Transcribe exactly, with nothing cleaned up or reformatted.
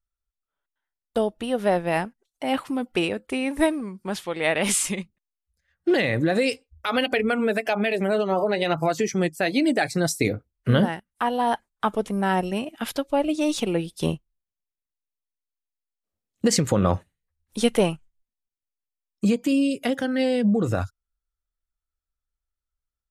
Το οποίο βέβαια έχουμε πει ότι δεν μας πολύ αρέσει. Ναι, δηλαδή, άμα να περιμένουμε δέκα μέρες μετά τον αγώνα για να αποφασίσουμε τι θα γίνει, εντάξει, είναι αστείο. Ναι, ναι, αλλά από την άλλη, αυτό που έλεγε είχε λογική. Δεν συμφωνώ. Γιατί? Γιατί έκανε μπουρδα.